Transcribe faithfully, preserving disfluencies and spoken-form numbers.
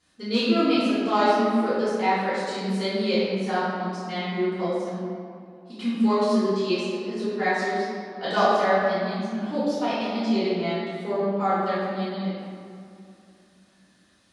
The Negro makes a thousand fruitless efforts to insinuate himself amongst men who repulse him. He conforms to the taste of his oppressors, adopts their opinions, and hopes by imitating them to form part of their community.